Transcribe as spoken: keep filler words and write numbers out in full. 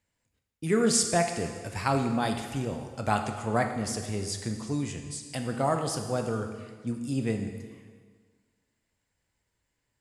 Irrespective of how you might feel about the correctness of his conclusions, and regardless of whether you even